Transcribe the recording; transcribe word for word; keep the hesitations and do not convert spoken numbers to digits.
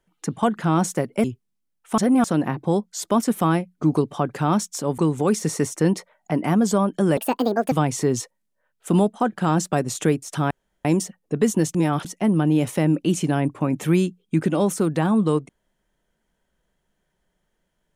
To podcast at any. Find us on Apple, Spotify, Google Podcasts, or Google Voice Assistant, and Amazon Alexa enabled devices. For more podcasts by The Straits Times, The Business News, and Money F M eighty-nine point three, you can also download